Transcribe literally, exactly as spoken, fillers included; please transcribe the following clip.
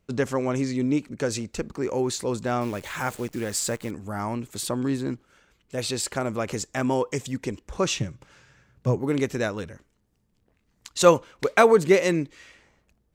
a different one. He's unique because he typically always slows down like halfway through that second round for some reason. That's just kind of like his M O if you can push him. But we're going to get to that later. So with Edwards getting